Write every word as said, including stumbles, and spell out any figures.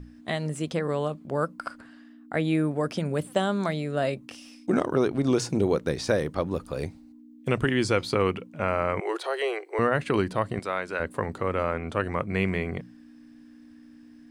and Z K Rollup work? Are you working with them? Are you like... We're not really... We listen to what they say publicly. In a previous episode, uh, we were talking... We were actually talking to Isaac from Coda and talking about naming.